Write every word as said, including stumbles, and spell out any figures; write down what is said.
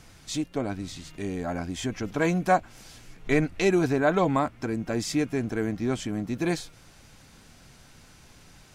insisto, a las, eh, a las dieciocho treinta, en Héroes de la Loma, treinta y siete entre veintidós y veintitrés.